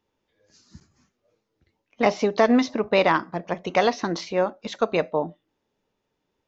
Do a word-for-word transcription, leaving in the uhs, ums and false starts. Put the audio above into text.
La ciutat més propera per practicar l'ascensió és Copiapó.